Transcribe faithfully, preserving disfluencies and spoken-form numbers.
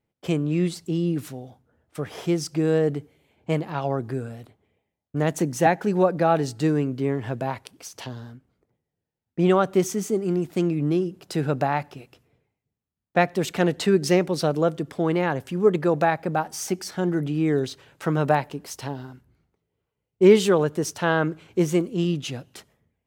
can use evil for His good and our good. And that's exactly what God is doing during Habakkuk's time. But you know what? This isn't anything unique to Habakkuk. In fact, there's kind of two examples I'd love to point out. If you were to go back about six hundred years from Habakkuk's time, Israel at this time is in Egypt.